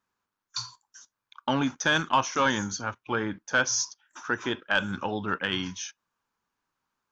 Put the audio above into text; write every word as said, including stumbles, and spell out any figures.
Only ten Australians have played Test cricket at an older age.